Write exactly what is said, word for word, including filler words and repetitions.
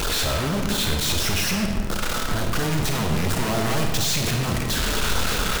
So, said Sir Tristram, I pray tell me, for I ride to see tonight.